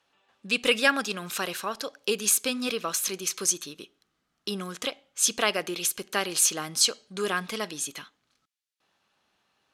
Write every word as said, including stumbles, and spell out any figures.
Vi preghiamo di non fare foto e di spegnere i vostri dispositivi. Inoltre, si prega di rispettare il silenzio durante la visita.